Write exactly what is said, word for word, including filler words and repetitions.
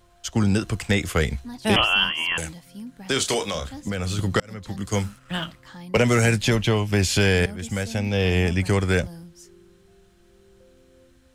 skulle ned på knæ for en. Ja. Det, ja. Det er jo stort nok, men altså skulle gøre det med publikum. Ja. Hvordan vil du have det, Jojo, hvis, øh, hvis Mads han, øh, lige gjorde det der?